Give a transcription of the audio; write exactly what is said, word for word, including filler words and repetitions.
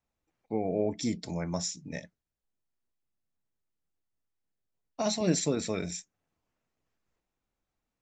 構大きいと思いますね。あ、そうです、そうです、そうです。